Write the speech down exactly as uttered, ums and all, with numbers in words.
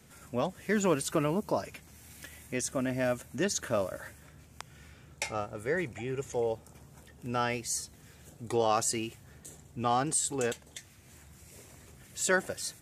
Well, here's what it's going to look like. It's going to have this color. Uh, a very beautiful, nice, glossy, non-slip surface.